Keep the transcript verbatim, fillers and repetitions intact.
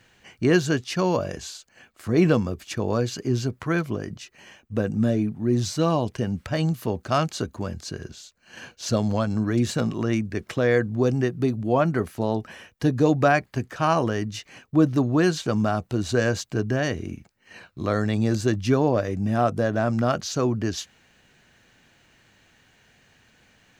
is a choice. Freedom of choice is a privilege, but may result in painful consequences. Someone recently declared, "Wouldn't it be wonderful to go back to college with the wisdom I possess today? Learning is a joy now that I'm not so distracted."